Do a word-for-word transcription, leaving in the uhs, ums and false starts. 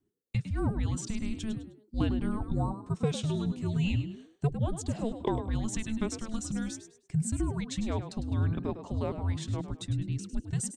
If you're a real estate agent, lender, or professional in Killeen that wants to help our real estate investor listeners, consider reaching out to learn about collaboration opportunities with this